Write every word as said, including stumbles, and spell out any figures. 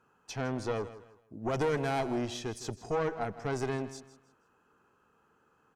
in terms of whether or not we should support our president